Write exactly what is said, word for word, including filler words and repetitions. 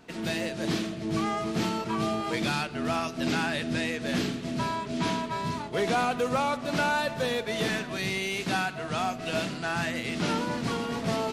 Baby, we got to rock the night, baby. We got to rock the night, baby. Yes, we got to rock the night.